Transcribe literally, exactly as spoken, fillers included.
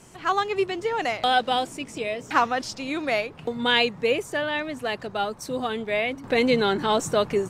How long have you been doing it? Uh, about six years. How much do you make? My base salary is like about two hundred, depending on how stock is